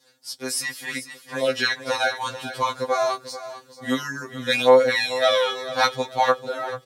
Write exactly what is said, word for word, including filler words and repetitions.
specific project that I want to talk about, you're, you know, a uh, Apple partner,